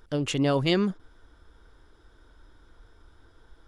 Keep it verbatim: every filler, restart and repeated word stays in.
Don't you know him?